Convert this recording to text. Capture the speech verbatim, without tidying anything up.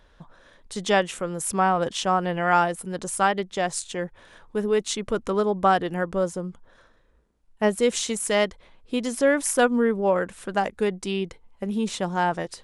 to judge from the smile that shone in her eyes and the decided gesture with which she put the little bud in her bosom, as if she said, "He deserves some reward for that good deed, and he shall have it."